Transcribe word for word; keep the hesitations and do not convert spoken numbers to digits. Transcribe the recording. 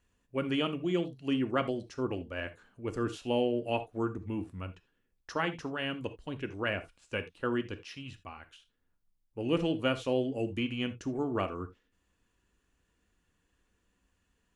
When the unwieldy rebel turtleback, with her slow, awkward movement, tried to ram the pointed rafts that carried the cheese box, the little vessel, obedient to her rudder,